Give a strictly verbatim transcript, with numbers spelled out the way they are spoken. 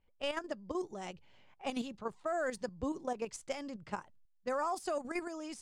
and the bootleg, and he prefers the bootleg extended cut. They're also re-releasing